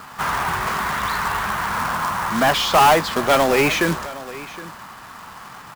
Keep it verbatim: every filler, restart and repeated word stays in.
Mesh sides for ventilation.